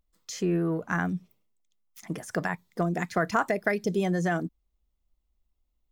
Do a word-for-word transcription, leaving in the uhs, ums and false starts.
to, um, I guess, go back, going back to our topic, right, to be in the zone.